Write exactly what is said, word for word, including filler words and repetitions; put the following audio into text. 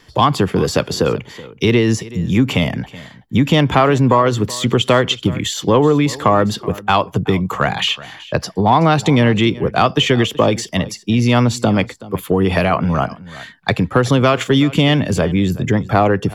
sponsor for this episode. It is UCAN. UCAN powders and bars with super starch give you slow-release carbs without the big crash. That's long-lasting energy without the sugar spikes, and it's easy on the stomach before you head out and run. I can personally vouch for UCAN, as I've used the drink powder to